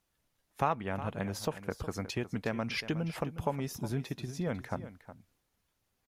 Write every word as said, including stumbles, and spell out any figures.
Fabian hat eine Software präsentiert, mit der man Stimmen von Promis synthetisieren kann.